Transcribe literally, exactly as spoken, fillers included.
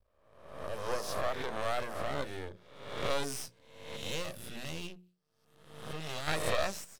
of what's happening right in front of you. Because, yeah, for me, the eye test,